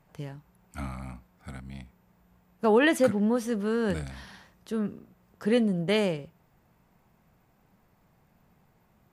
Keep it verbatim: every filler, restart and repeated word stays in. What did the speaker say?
돼요. 아, 사람이. 그러니까 원래 제 본 모습은 네. 좀 그랬는데